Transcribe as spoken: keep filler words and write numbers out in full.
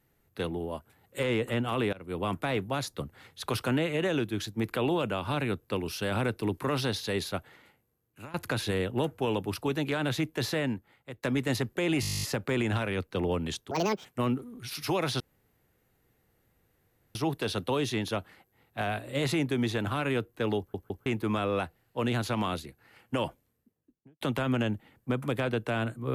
harjoittelua. Ei, en aliarvio, vaan päinvastoin. Koska ne edellytykset, mitkä luodaan harjoittelussa ja harjoitteluprosesseissa, ratkaisee loppujen lopuksi kuitenkin aina sitten sen, että miten se pelissä pelin harjoittelu onnistuu. Ne on suorassa suhteessa toisiinsa. Ää, esiintymisen harjoittelu esiintymällä on ihan sama asia. No, nyt on tämmöinen, me, me käytetään